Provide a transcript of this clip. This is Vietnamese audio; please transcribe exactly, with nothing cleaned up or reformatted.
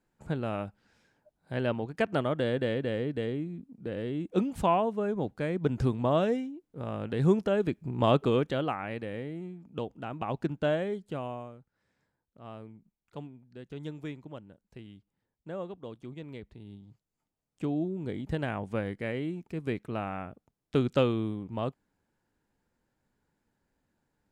hay là hay là một cái cách nào đó để để để để để ứng phó với một cái bình thường mới, uh, để hướng tới việc mở cửa trở lại để đột đảm bảo kinh tế cho uh, công để cho nhân viên của mình. Thì nếu ở góc độ chủ doanh nghiệp thì chú nghĩ thế nào về cái cái việc là từ từ mở?